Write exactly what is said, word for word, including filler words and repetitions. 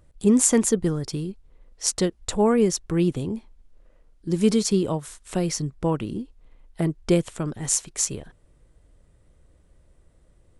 insensibility, stertorous breathing, lividity of face and body, and death from asphyxia.